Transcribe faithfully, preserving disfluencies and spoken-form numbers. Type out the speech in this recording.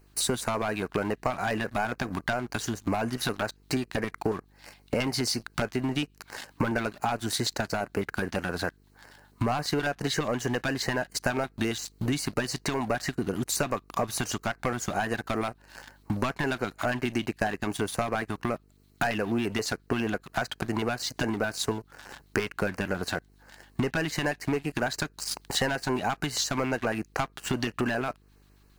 तेस्रो सहभागीहरुको नेपाल, आइल्यान्ड, भारत, भुटान तसर्थ मालदिप्स राष्ट्रिय क्याडेट कोर एनसीसी प्रतिनिधि मण्डल आज शिष्टाचार भेट गरिँदै रहेछन्। महाशिवरात्रि सो अंश नेपाली सेना स्थापना दुई सय पैंसठी औं वार्षिक उत्सवक अवसर सो काठमाडौँ सो आयोजना करला बट्ने लगक आन्टी दिटी कार्यक्रम सो सहभागी होक्ल आइल उही देशक टोली लक राष्ट्रपति निवास शीतल निवास सो भेट गर्दै रहेछन्। नेपाली सेना छिमेकी राष्ट्र सेनासँग आपसी सम्बन्धका लागि थप सुदृढ टुल्याला